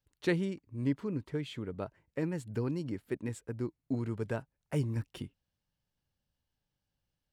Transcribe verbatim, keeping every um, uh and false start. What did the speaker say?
ꯆꯍꯤ ꯅꯤꯐꯨꯅꯤꯊꯣꯏ ꯁꯨꯔꯕ ꯑꯦꯝ. ꯑꯦꯁ. ꯙꯣꯅꯤꯒꯤ ꯐꯤꯠꯅꯦꯁ ꯑꯗꯨ ꯎꯔꯨꯕꯗ ꯑꯩ ꯉꯛꯈꯤ ꯫